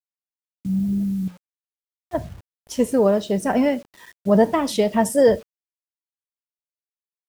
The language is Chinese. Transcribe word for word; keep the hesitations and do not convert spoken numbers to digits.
嗯，那其实我的学校，因为我的大学它是